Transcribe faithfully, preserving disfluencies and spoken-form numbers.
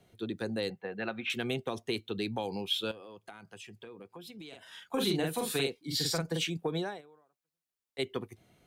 dipendente, dell'avvicinamento al tetto dei bonus ottanta, cento euro e così via, così nel forfait i sessantacinquemila euro, detto perché